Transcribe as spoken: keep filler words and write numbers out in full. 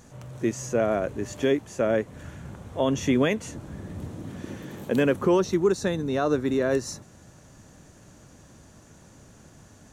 this uh, this Jeep. So on she went. And then of course you would have seen in the other videos,